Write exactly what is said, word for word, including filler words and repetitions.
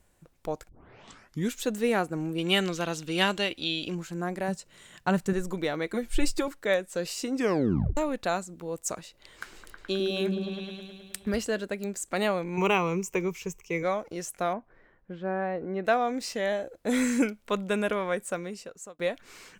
podcast. Już przed wyjazdem mówię, nie no, zaraz wyjadę i, i muszę nagrać, ale wtedy zgubiłam jakąś przejściówkę, coś się działo. Cały czas było coś. I myślę, że takim wspaniałym morałem z tego wszystkiego jest to, że nie dałam się poddenerwować samej sobie